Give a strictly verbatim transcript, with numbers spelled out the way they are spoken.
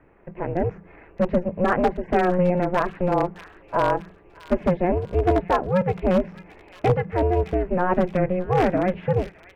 independence, which is not necessarily an irrational uh, decision. Even if that were the case, independence is not a dirty word, or it shouldn't